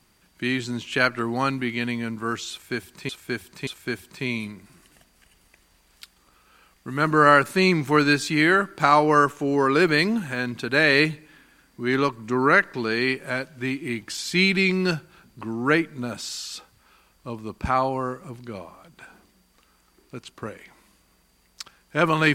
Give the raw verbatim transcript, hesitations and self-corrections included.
Ephesians chapter one, beginning in verse fifteen, fifteen, fifteen. Remember our theme for this year, Power for Living, and today we look directly at the exceeding greatness of the power of God. Let's pray. Heavenly